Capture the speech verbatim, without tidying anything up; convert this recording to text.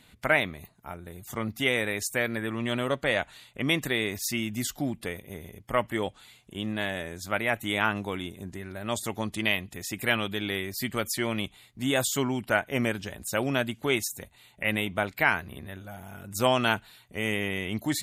preme alle frontiere esterne dell'Unione Europea, e mentre si discute eh, proprio in eh, svariati angoli del nostro continente si creano delle situazioni di assoluta emergenza. Una di queste è nei Balcani, nella zona eh, in cui si